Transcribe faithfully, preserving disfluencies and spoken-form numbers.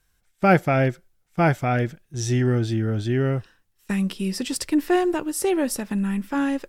five five five five zero zero zero. Thank you. So just to confirm, that was zero seven nine five